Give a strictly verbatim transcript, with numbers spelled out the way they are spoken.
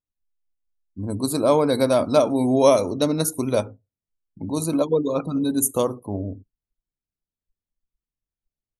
من الجزء الأول يا جدع، لا وهو قدام الناس كلها. الجزء الأول وقتل نيد ستارك و...